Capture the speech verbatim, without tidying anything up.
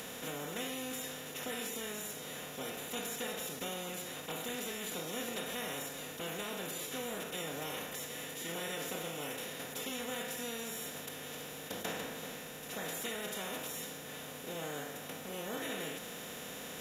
There are remains, traces, like footsteps, bones, of things that used to live in the past that have now been stored in rocks. So you might have something like T-Rexes, Triceratops, or, well, we're going to make